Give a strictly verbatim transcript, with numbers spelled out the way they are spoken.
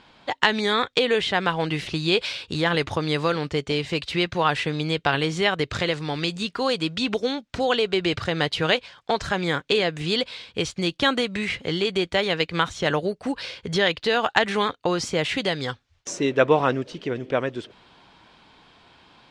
Amiens et le Chamaron du Flier. Hier, les premiers vols ont été effectués pour acheminer par les airs des prélèvements médicaux et des biberons pour les bébés prématurés entre Amiens et Abbeville. Et ce n'est qu'un début. Les détails avec Martial Roucou, directeur adjoint au C H U d'Amiens. C'est d'abord un outil qui va nous permettre de se